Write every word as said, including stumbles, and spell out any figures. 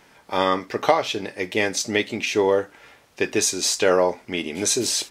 um, precaution against making sure that this is sterile medium. This is